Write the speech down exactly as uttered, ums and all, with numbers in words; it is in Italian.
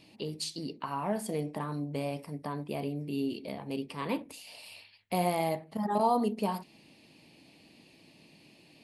e Cher, sono entrambe cantanti R and B eh, americane. Eh, però mi piace